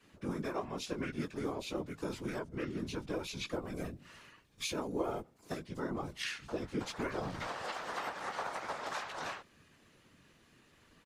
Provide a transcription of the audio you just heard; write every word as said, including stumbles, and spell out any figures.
doing that almost immediately also because we have millions of doses coming in. So uh, thank you very much. Thank you. It's good on.